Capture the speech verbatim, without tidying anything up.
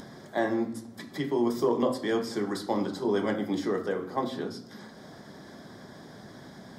And people were thought not to be able to respond at all. They weren't even sure if they were conscious.